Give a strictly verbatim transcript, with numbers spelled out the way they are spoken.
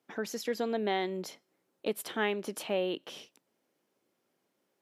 her sister's on the mend. It's time to take